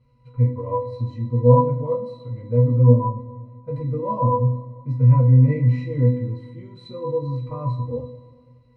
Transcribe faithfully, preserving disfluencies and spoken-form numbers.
Paper offices you belong at once, or you never belong, and to belong is to have your name sheared to as few syllables as possible.